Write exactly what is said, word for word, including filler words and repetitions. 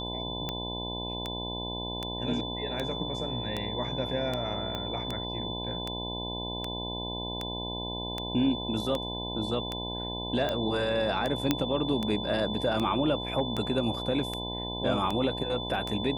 انا زي انا عايز اكل مثلا إيه، واحده فيها لحمه كتير وبتاع. امم بالظبط بالظبط. لا وعارف انت برضو بيبقى بتبقى معموله بحب كده مختلف، بتبقى اه. معموله كده بتاعت البيت